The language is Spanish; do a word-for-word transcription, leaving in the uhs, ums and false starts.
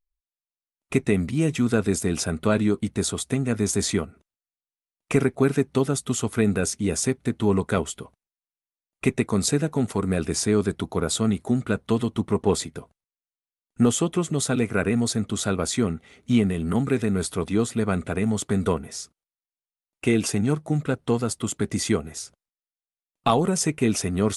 Que te envíe ayuda desde el santuario y te sostenga desde Sión. Que recuerde todas tus ofrendas y acepte tu holocausto. Que te conceda conforme al deseo de tu corazón y cumpla todo tu propósito. Nosotros nos alegraremos en tu salvación, y en el nombre de nuestro Dios levantaremos pendones. Que el Señor cumpla todas tus peticiones. Ahora sé que el Señor